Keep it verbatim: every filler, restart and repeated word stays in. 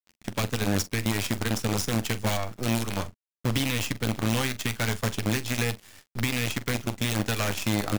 și poate ne sperie și vrem să lăsăm ceva în urmă. Bine și pentru noi, cei care facem legile, bine și pentru clientela și